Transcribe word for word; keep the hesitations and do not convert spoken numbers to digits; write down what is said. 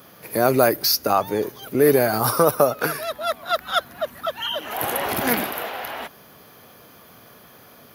Yeah, I'm like, stop it. Lay down.